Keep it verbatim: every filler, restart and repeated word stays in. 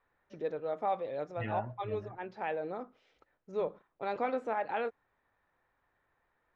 studiert hat oder V W L. Das waren auch, Ja, auch nur so ja. Anteile, ne? So, und dann konntest du halt alles